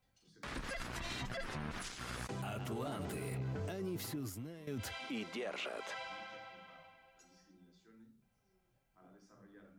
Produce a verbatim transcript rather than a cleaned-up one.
Атланты. Они все знают и держат.